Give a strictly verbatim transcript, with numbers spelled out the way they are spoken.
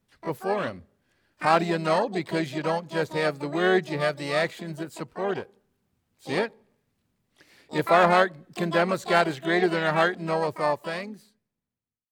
before him. How do you know? Because you don't just have the words, you have the actions that support it. See it? If our heart condemneth, God is greater than our heart and knoweth all things.